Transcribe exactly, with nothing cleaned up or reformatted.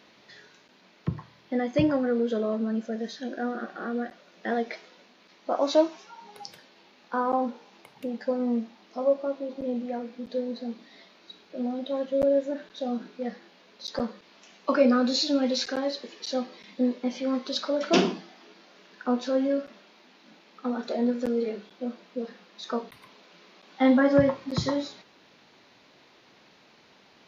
And I think I'm gonna lose a lot of money for this. I, I, I might, I like, but also, I'll be going other properties. Maybe I'll be doing some montage or whatever. So yeah, let's go. Okay, now this is my disguise. So, and if you want this color code, I'll tell you um, at the end of the video. So yeah, let's go. And by the way, this is